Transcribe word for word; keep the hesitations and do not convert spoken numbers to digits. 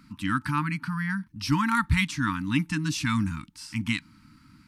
to your comedy career? Join our Patreon linked in the show notes and get